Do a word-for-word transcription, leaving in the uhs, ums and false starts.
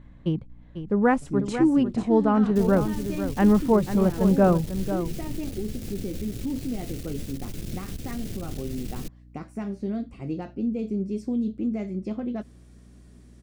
The rest were too weak to hold on to the rope and were forced to let them go. 낙상수가 보입니다. 낙상수는 다리가 삔다든지 손이 삔다든지 허리가